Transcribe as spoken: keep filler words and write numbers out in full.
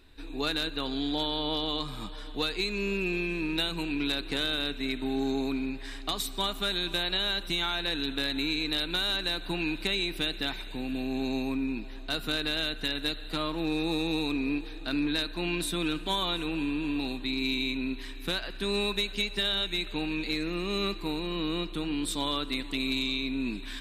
ولد الله وإنهم لكاذبون أصطفى البنات على البنين ما لكم كيف تحكمون أفلا تذكرون أم لكم سلطان مبين فأتوا بكتابكم إن كنتم صادقين